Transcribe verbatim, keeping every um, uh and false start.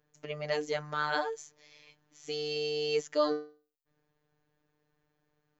primeras llamadas. Cisco.